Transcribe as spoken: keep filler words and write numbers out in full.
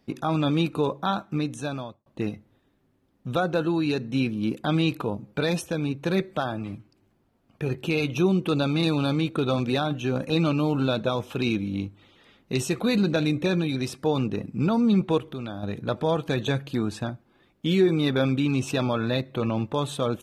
ha un amico a mezzanotte. Va da lui a dirgli: amico, prestami tre pani, perché è giunto da me un amico da un viaggio e non ho nulla da offrirgli. E se quello dall'interno gli risponde: non mi importunare, la porta è già chiusa, io e i miei bambini siamo a letto, non posso alzare